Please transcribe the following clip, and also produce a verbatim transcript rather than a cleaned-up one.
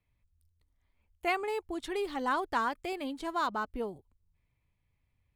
તેમણે પૂંછડી હલાવતાં તેને જવાબ આપ્યો.